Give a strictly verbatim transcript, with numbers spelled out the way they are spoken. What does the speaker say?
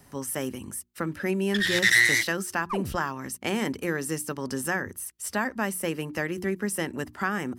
full savings. From premium gifts to show-stopping flowers and irresistible desserts, start by saving thirty-three percent with Prime